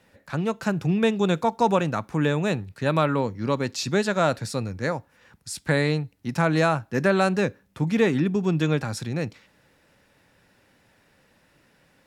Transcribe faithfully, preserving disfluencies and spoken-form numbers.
강력한 동맹군을 꺾어버린 나폴레옹은 그야말로 유럽의 지배자가 됐었는데요. 스페인, 이탈리아, 네덜란드, 독일의 일부분 등을 다스리는